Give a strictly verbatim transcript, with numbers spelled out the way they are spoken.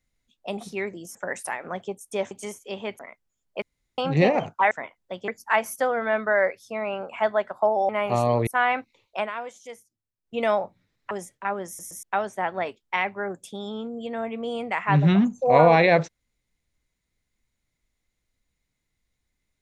and hear these first time. Like it's different. It just it hits different. It's the same yeah. thing. Different. Like it's, I still remember hearing Head Like a Hole ninety oh, time, and I was just, you know, I was I was I was that like aggro teen, you know what I mean? That had mm-hmm. like a oh I absolutely.